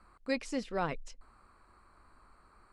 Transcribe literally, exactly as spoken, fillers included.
Grix is right.